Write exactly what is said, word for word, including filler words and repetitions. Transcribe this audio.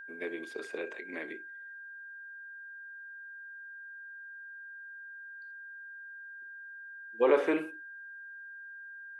أجنبي، مسلسلات أجنبي. ولا فيلم؟